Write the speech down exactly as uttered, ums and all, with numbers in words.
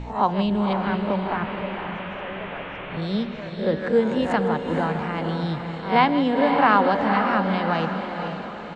ของเมนูในความตรงตามนี้เกิดขึ้นที่จังหวัดอุดรธานีและมีเรื่องราววัฒนธรรมในวัย